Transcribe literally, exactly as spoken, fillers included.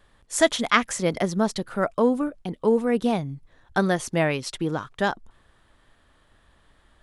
such an accident as must occur over and over again, unless Mary is to be locked up.